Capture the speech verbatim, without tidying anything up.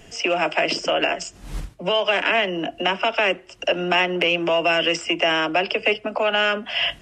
سی و هفت سال است. واقعا نه فقط من به این باور رسیدم، بلکه فکر میکنم